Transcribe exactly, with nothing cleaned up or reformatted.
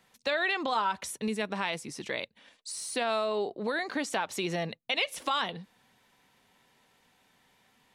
Third in blocks, and he's got the highest usage rate. So we're in Kristaps season, and it's fun.